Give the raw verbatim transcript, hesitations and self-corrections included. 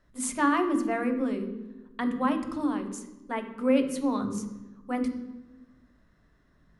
The sky was very blue, and white clouds, like great swans, went